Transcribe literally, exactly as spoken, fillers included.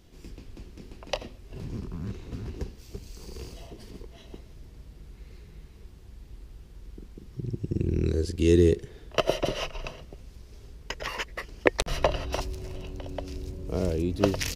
Let's get it. All right, you just